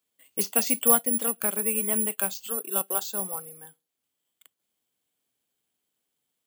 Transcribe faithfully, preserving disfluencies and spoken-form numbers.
Està situat entre el carrer de Guillem de Castro i la plaça homònima.